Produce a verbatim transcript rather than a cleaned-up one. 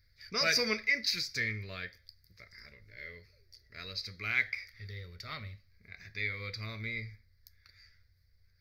Not but, someone interesting like, I don't know, Aleister Black. Hideo Itami. Yeah, Hideo Itami.